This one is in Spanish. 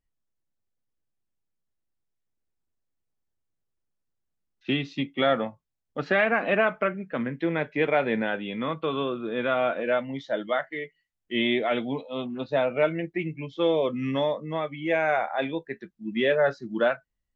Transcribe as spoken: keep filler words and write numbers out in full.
Sí, sí, claro. O sea, era, era prácticamente una tierra de nadie, ¿no? Todo era, era muy salvaje. Eh, algún- o sea, realmente incluso no, no había algo que te pudiera asegurar